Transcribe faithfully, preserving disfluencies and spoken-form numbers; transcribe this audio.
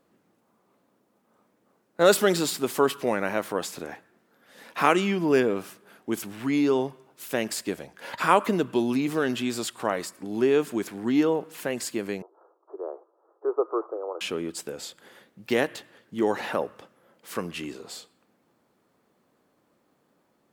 Now this brings us to the first point I have for us today. How do you live with real thanksgiving? How can the believer in Jesus Christ live with real thanksgiving today? Here's the first thing I want to show you. It's this. Get your help from Jesus.